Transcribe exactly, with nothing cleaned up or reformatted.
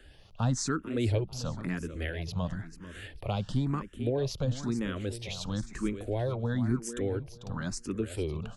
I certainly hope so, added Mary's mother. But I came up more especially now, Mister Swift, to inquire where you had stored the rest of the food.